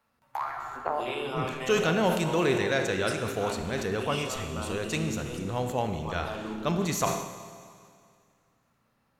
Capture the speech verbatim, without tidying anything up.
嗯，最近咧，我見到你哋咧就有呢個課程咧，就有關於情緒啊、精神健康方面㗎。咁好似十